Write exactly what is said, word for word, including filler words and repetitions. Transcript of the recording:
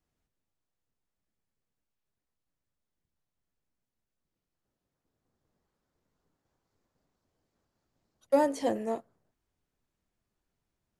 赚钱的。